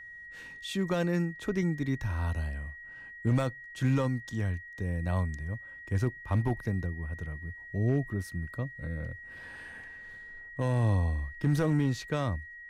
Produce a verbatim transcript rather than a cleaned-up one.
슈가는 초딩들이 다 알아요. 음악 줄넘기 할 때 나오는데요. 계속 반복된다고 하더라고요. 오, 그렇습니까? 예. 어, 김성민 씨가